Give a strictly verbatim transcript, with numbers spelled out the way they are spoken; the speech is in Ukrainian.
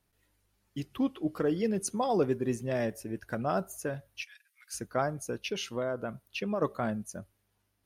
І тут українець мало відрізняється від канадця, чи мексиканця, чи шведа, чи марокканця